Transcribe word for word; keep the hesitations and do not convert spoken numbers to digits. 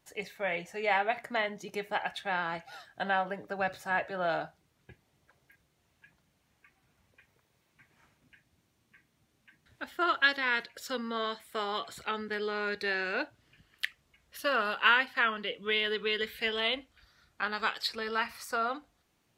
is free. So yeah, I recommend you give that a try, and I'll link the website below. I thought I'd add some more thoughts on the low dough. So I found it really, really filling, and I've actually left some.